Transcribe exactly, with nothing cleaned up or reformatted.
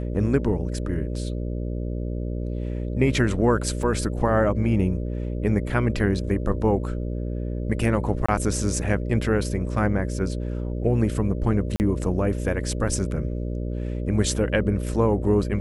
and liberal experience. Nature's works first acquire a meaning in the commentaries they provoke. Mechanical processes have interesting climaxes only from the point of view of the life that expresses them, in which their ebb and flow grows